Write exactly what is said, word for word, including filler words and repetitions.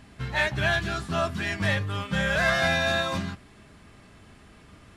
É grande o sofrimento meu.